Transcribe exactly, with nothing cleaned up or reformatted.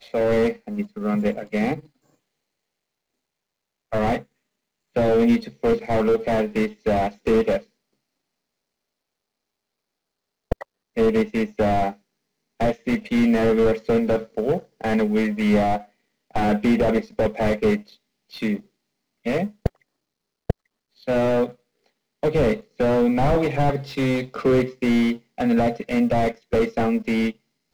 Sorry, I need to run that again. All right. So we need to first have a look at this uh, status. Okay, this is uh, S C P Navigator version four and with the uh, uh, B W support package two. Okay. So, okay. So now we have to create the analytic index based on the